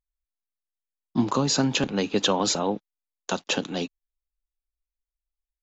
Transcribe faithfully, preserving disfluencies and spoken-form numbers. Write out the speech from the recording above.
唔該伸出你嘅左手，突出嚟